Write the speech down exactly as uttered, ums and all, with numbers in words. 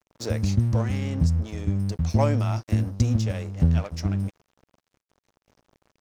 music, brand new diploma in D J and electronic music.